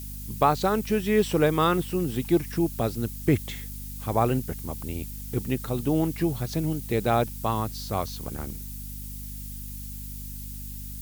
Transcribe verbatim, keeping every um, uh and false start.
باسان چھُ زِ سلیمان سُنٛد ذِکِر چھُ پزنہٕ پیٚٹھۍ حوالن پٮ۪ٹھ مبنی، ابن خلدون چھُ ہسٮ۪ن ہُنٛد تعداد پانژھ ساس وَنان۔